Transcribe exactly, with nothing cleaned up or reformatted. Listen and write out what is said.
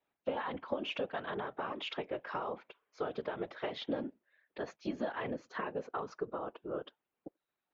Wer ein Grundstück an einer Bahnstrecke kauft, sollte damit rechnen, dass diese eines Tages ausgebaut wird.